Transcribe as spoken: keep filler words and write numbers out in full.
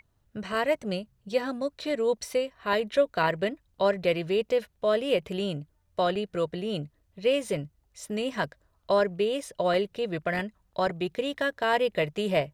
भारत में, यह मुख्य रूप से हाइड्रोकार्बन और डेरिवेटिव पॉलीएथिलीन, पॉलीप्रोपिलीन, रेज़िन, स्नेहक और बेस ऑयल के विपणन और बिक्री का कार्य करती है।